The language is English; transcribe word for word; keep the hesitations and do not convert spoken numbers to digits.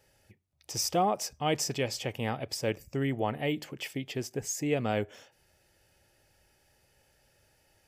To start, I'd suggest checking out episode three one eight, which features the C M O